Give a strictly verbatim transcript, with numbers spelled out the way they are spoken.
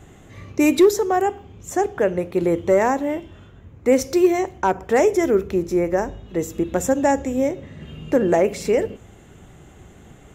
तो ये जूस हमारा सर्व करने के लिए तैयार है। टेस्टी है, आप ट्राई ज़रूर कीजिएगा। रेसिपी पसंद आती है तो लाइक शेयर